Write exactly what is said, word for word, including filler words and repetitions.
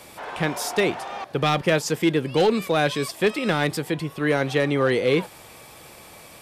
Kent State. The Bobcats defeated the Golden Flashes fifty-nine to fifty-three on January eighth.